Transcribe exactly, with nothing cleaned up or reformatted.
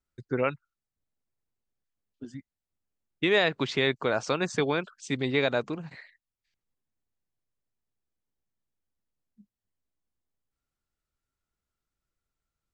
cinturón. Pues sí. Y me escuché el corazón ese weón, si me llega la tuna.